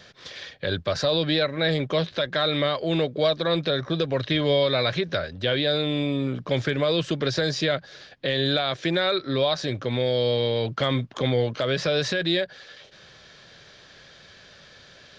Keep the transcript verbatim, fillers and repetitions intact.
El pasado viernes en Costa Calma uno cuatro ante el Club Deportivo La Lajita. Ya habían confirmado su presencia en la final, lo hacen como, como cabeza de serie.